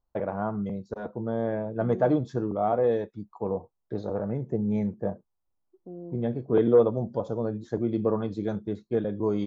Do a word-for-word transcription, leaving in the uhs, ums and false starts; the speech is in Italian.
grammi, cioè come la metà di un cellulare piccolo, pesa veramente niente. Mm. Quindi anche quello, dopo un po', sai, quando segui i libroni giganteschi che leggo io,